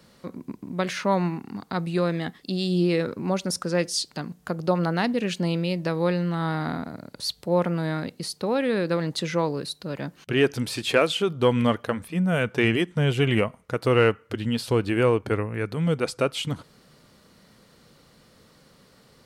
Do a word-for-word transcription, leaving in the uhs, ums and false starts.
большом объеме, и, можно сказать, там, как дом на набережной имеет довольно спорную историю, довольно тяжелую историю. При этом сейчас же дом Наркомфина — это элитное жилье, которое принесло девелоперу, я думаю, достаточно